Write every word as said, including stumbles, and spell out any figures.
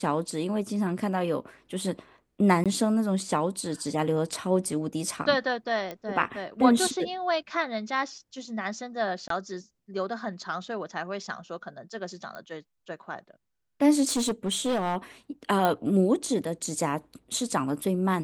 脚趾，因为经常看到有就是男生那种小指指甲留的超级无敌长，对对对对吧？对，我就是因为看人家就是男生的小指留得很长，所以我才会想说可能这个是长得最最快的。但是其实不是哦，呃，拇指的指甲是长得最慢